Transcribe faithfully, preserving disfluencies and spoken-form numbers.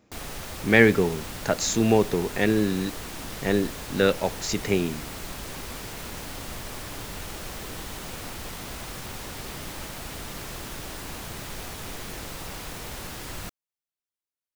Marigold, Tatsumoto, and, and L'Occitane.